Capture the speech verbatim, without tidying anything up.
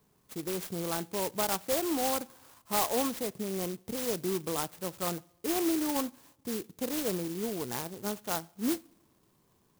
till Västnyland. På bara fem år har omsättningen tredubblats då från en miljon till tre miljoner. Ganska mycket.